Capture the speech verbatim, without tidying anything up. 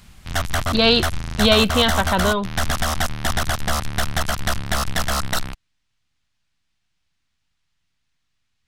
E aí, e aí tem atacadão?